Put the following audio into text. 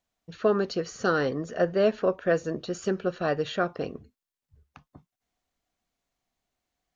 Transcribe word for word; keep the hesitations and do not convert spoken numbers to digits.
Informative signs are therefore present to simplify the shopping.